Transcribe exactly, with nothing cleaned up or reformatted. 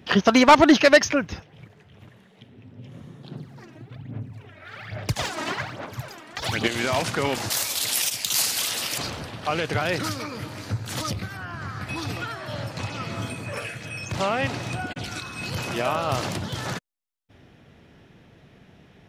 Kriegt doch die Waffe nicht gewechselt! Mit dem wieder aufgehoben. Alle drei. Nein! Ja!